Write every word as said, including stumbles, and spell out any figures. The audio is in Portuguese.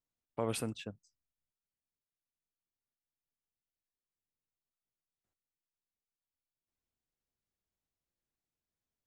Faz bastante gente.